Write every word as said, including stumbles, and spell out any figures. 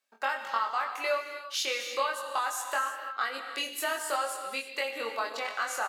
म्हाका धा बाटल्यो शेफबॉस पास्ता आनी पिझ्झा सॉस विकतें घेवपाचें आसा.